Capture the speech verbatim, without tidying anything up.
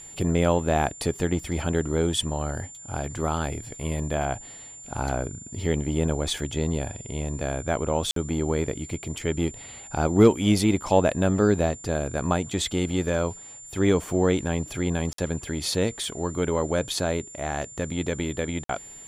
can mail that to thirty-three hundred Rosemar uh, Drive and uh, uh, here in Vienna, West Virginia. And uh, that would also be a way that you could contribute. Uh, real easy to call that number that uh, that Mike just gave you, though, three oh four, eight nine three, nine seven three six, or go to our website at w w w dot